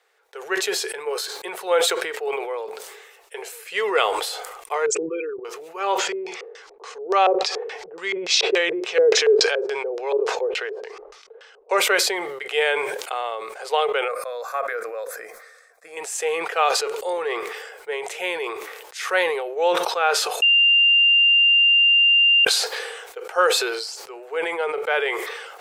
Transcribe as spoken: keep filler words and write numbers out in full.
the richest and most influential people in the world. And few realms are as littered with wealthy, corrupt, greedy, shady characters as in the world of horse racing. Horse racing began, um, has long been a, a hobby of the wealthy. The insane cost of owning, maintaining, training a world-class horse, the purses, the winning on the betting,